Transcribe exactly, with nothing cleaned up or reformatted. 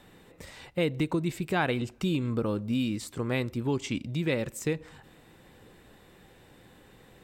è decodificare il timbro di strumenti, voci diverse